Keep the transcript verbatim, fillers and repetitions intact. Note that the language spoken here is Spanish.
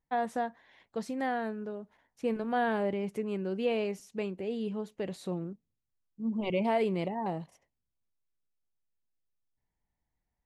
casa, cocinando, siendo madres, teniendo diez veinte hijos, pero son mujeres adineradas.